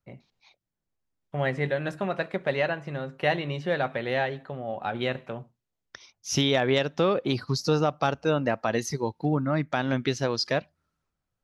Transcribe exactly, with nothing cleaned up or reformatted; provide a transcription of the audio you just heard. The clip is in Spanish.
eh, ¿Cómo decirlo? No es como tal que pelearan, sino que al inicio de la pelea ahí como abierto. Sí, abierto y justo es la parte donde aparece Goku, ¿no? Y Pan lo empieza a buscar.